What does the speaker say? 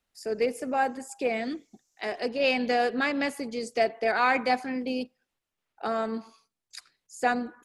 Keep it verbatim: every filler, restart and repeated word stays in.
So this about the skin. Uh, again, the my message is that there are definitely um, some